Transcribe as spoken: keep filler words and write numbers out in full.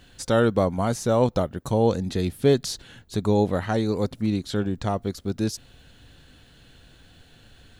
Started by myself, Doctor Cole, and Jay Fitz to go over high yield orthopedic surgery topics, but this